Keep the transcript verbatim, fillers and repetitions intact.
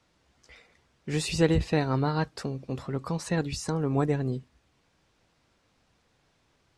Je suis allé faire un marathon contre le cancer du sein le mois dernier.